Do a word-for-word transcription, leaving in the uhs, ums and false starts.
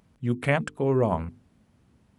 You can't go wrong.